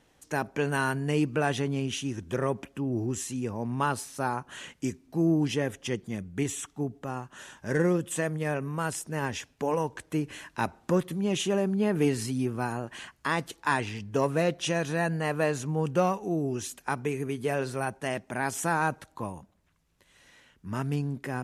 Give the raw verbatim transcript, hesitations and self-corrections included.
Ta plná nejblaženějších drobtů husího masa i kůže, včetně biskupa, ruce měl mastné až po lokty a potměšile mě vyzýval, ať až do večeře nevezmu do úst, abych viděl zlaté prasátko. Maminka